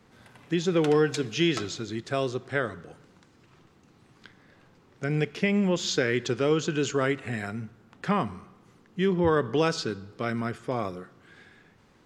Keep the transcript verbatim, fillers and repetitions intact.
These are the words of Jesus as he tells a parable. Then the king will say to those at his right hand, "Come, you who are blessed by my Father,